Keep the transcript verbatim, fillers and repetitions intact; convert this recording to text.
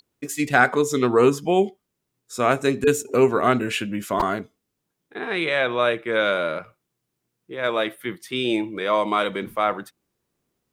sixty tackles in the Rose Bowl. So I think this over-under should be fine. Eh, yeah, like uh, yeah, like fifteen. They all might have been five or ten.